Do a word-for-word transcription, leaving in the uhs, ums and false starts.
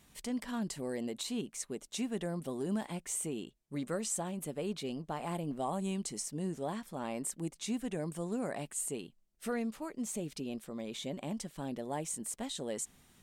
and contour in the cheeks with Juvederm Voluma X C. Reverse signs of aging by adding volume to smooth laugh lines with Juvederm Volure X C. For important safety information and to find a licensed specialist,